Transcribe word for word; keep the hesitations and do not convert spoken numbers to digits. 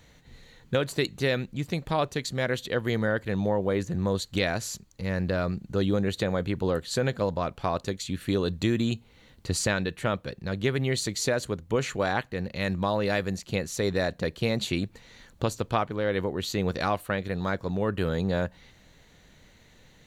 Notes that um, you think politics matters to every American in more ways than most guess, and um, though you understand why people are cynical about politics, you feel a duty to sound a trumpet. Now, given your success with Bushwhacked, and, and Molly Ivins can't say that, uh, can she? Plus the popularity of what we're seeing with Al Franken and Michael Moore doing, uh,